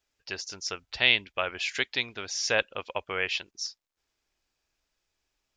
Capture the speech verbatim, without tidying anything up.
distance obtained by restricting the set of operations.